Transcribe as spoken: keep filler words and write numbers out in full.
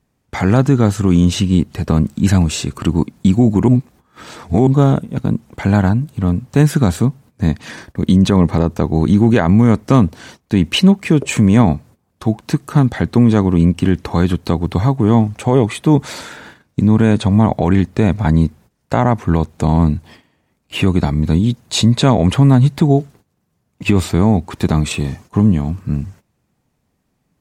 발라드 가수로 인식이 되던 이상우 씨, 그리고 이 곡으로 뭔가 약간 발랄한 이런 댄스 가수, 네, 인정을 받았다고. 이 곡의 안무였던 또 이 피노키오 춤이요, 독특한 발동작으로 인기를 더해줬다고도 하고요. 저 역시도 이 노래 정말 어릴 때 많이 따라 불렀던 기억이 납니다. 이 진짜 엄청난 히트곡이었어요, 그때 당시에. 그럼요. 음.